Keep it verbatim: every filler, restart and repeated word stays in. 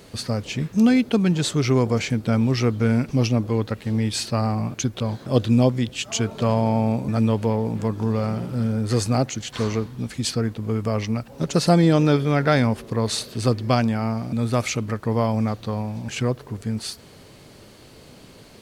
postaci. No i to będzie służyło właśnie temu, żeby można było takie miejsca czy to odnowić, czy to na nowo w ogóle zaznaczyć to, że w historii to były ważne. No czasami one wymagają wprost zadbania, no zawsze brakowało na to środków, więc